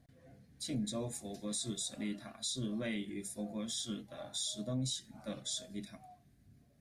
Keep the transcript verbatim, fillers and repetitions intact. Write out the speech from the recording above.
庆州佛国寺舍利塔是位于佛国寺的石灯形的舍利塔。